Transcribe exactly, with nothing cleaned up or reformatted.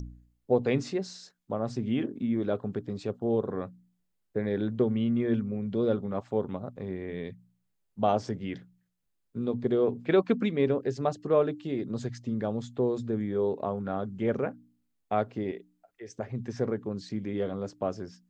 potencias van a seguir y la competencia por tener el dominio del mundo de alguna forma eh, va a seguir. No creo, creo que primero es más probable que nos extingamos todos debido a una guerra, a que esta gente se reconcilie y hagan las paces